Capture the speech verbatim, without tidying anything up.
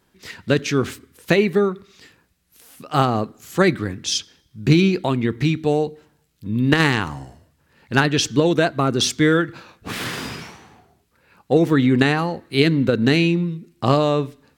Let your favor, uh, fragrance be on your people now. And I just blow that by the Spirit over you now in the name of